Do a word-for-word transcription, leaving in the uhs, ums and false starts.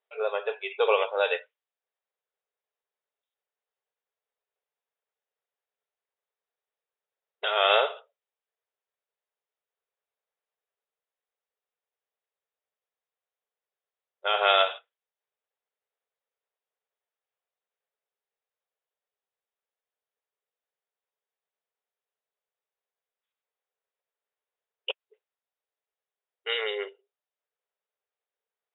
segala macam gitu kalau nggak salah deh. Nah, nah, hmm.